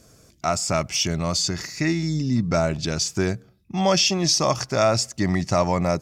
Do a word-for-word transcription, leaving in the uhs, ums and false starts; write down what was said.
عصب شناس خیلی برجسته ماشینی ساخته است که میتواند